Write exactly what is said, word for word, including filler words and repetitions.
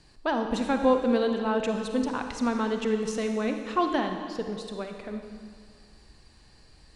Well, but if I bought them and allowed your husband to act as my manager in the same way, how then? Said Mister Wakeham.